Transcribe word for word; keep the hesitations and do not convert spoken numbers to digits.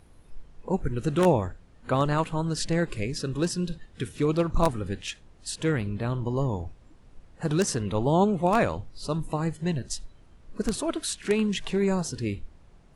opened the door, gone out on the staircase, and listened to Fyodor Pavlovitch stirring down below. Had listened a long while, some five minutes, with a sort of strange curiosity,